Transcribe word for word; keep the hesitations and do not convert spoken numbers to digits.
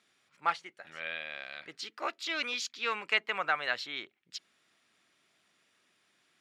増していったんですよ、えー、で自己中に意識を向けてもダメだし